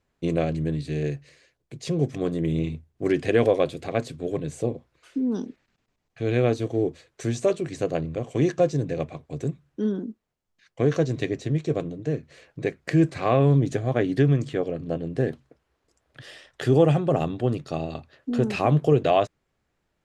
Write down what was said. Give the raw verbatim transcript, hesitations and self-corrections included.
이나 아니면 이제 친구 부모님이 우리 데려가가지고 다 같이 보곤 했어. 응, 그래가지고 불사조 기사단인가 거기까지는 내가 봤거든. 응, 거기까지는 되게 재밌게 봤는데, 근데 그 다음 이제 화가 이름은 기억을 안 나는데 그거를 한번 안 보니까 그 응. 다음 거를 나왔을